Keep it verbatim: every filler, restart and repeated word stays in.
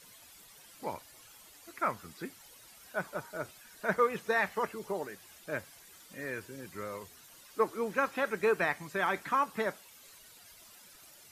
What? Accountancy? Oh, is that what you call it? Uh, yes, very droll. Look, you'll just have to go back and say, I can't pay...